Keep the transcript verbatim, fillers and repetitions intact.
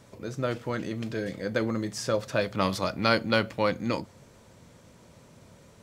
There's no point even doing it. They wanted me to self-tape, and I was like, nope, no point. Not.